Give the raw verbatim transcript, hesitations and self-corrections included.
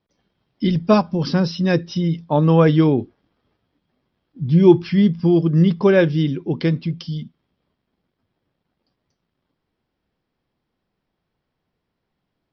Il part pour Cincinnati en Ohio du au puis pour Nicholasville au Kentucky.